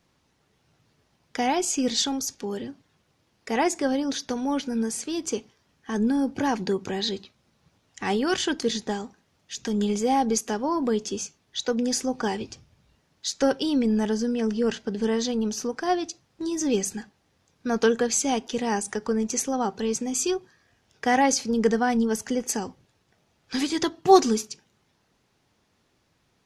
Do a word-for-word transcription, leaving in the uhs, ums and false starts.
Карась с ершом спорил. Карась говорил, что можно на свете одною правдою прожить, а ерш утверждал, что нельзя без того обойтись, чтобы не слукавить. Что именно разумел ерш под выражением «слукавить» неизвестно, но только всякий раз, как он эти слова произносил, Карась в негодовании восклицал: «Но ведь это подлость!»